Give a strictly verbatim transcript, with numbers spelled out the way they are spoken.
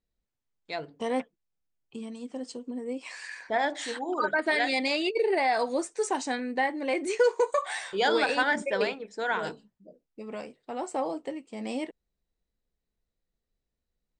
يلا. تلات. يعني ايه تلات شهور ميلادية؟ ثلاث شهور هو مثلا ثلاث يناير، اغسطس عشان ده عيد ميلادي. يلا وايه، خمس ثواني فبراير بسرعة. فبراير فبراير خلاص اهو قلت لك يناير.